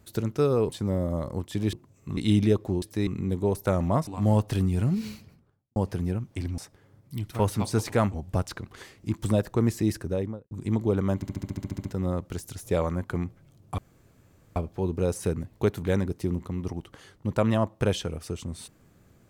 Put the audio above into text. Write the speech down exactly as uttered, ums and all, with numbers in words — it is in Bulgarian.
Сутринта си на училище или ако сте не го оставям аз, мога да тренирам, мога да тренирам или мога това съм се си казвам, бачкам. И познайте кое ми се иска. Да, има, има го елемент на престрастяване към а, а, по-добре да седне, което влияе негативно към другото. Но там няма прешера всъщност.